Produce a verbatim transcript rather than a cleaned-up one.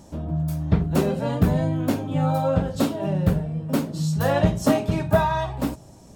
Living in your chest, let it take you back.